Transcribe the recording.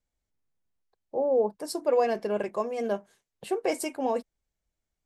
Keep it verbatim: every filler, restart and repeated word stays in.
Uh, está súper bueno, te lo recomiendo. Yo empecé como,